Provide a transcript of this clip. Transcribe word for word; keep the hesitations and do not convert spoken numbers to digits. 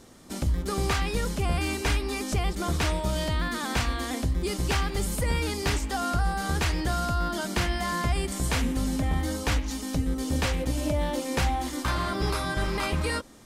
The way you came in, you changed my whole life. You got me seeing the stars and all of the lights. And no matter what you do, baby, yeah, yeah, I'm gonna make you